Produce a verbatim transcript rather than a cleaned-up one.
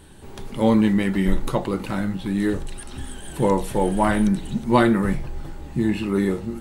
Only maybe a couple of times a year for, for wine winery. Usually